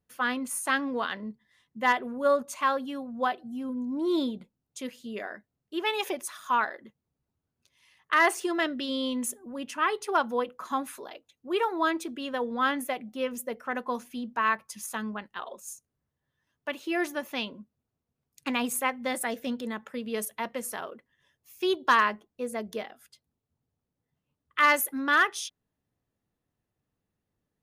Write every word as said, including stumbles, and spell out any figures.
find someone that will tell you what you need to hear, even if it's hard. As human beings, we try to avoid conflict. We don't want to be the ones that gives the critical feedback to someone else. But here's the thing, and I said this, I think, in a previous episode. Feedback is a gift. As much